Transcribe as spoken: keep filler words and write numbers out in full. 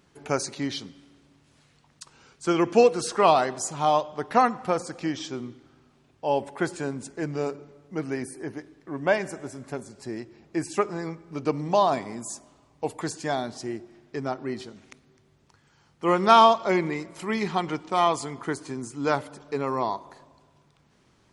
persecution. So the report describes how the current persecution of Christians in the Middle East, if it remains at this intensity, is threatening the demise of Christianity in that region. There are now only three hundred thousand Christians left in Iraq.